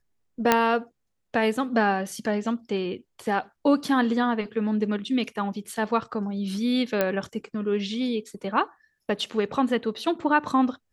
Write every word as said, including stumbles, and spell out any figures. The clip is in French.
Bah, par exemple, bah, si par exemple t'es, t'as aucun lien avec le monde des Moldus, mais que tu as envie de savoir comment ils vivent, euh, leur technologie, et cetera, bah, tu pouvais prendre cette option pour apprendre.